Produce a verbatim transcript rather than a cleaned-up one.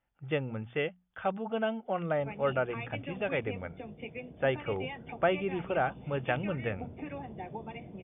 जों मोनसे खाबुगोनां अनलाइन अर्डारिं खान्थि जागायदोंमोन, जायखौ बायगिरिफोरा मोजां मोनदों।